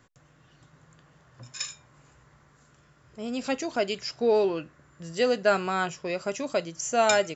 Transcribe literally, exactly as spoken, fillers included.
я не хочу ходить в школу сделать домашку я хочу ходить в садик